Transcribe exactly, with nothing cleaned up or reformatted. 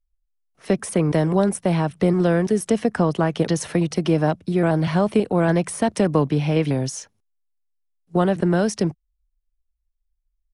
Fixing them once they have been learned is difficult, like it is for you to give up your unhealthy or unacceptable behaviors. One of the most important